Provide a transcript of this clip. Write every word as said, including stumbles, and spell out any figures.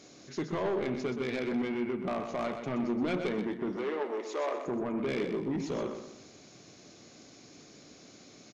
Mexico and said they had emitted about five tons of methane because they only saw it for one day, but we saw it